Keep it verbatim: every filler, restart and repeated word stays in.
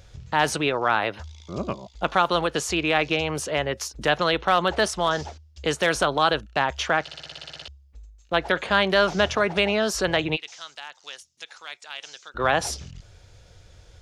as we arrive. Oh. A problem with the C D I games, and it's definitely a problem with this one, is there's a lot of backtrack. Like, they're kind of Metroidvanias, and that you need to come back with the correct item to progress.